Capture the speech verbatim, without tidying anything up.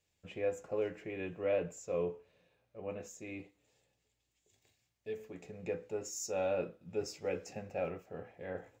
She has color treated red, so I want to see if we can get this uh, this red tint out of her hair.